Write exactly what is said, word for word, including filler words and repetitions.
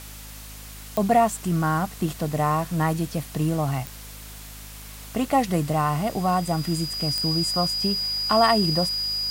Obrázky máp týchto dráh nájdete v prílohe. Pri každej dráhe uvádzam fyzické súvislosti, ale aj ich dosť